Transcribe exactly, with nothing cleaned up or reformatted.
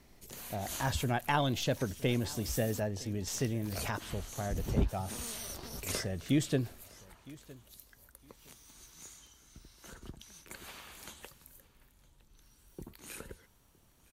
Uh, astronaut Alan Shepard famously says that as he was sitting in the capsule prior to takeoff. He said, Houston, Houston,